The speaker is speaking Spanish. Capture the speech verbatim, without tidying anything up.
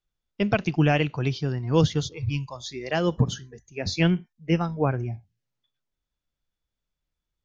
En particular, el Colegio de Negocios es bien considerado por su investigación de vanguardia.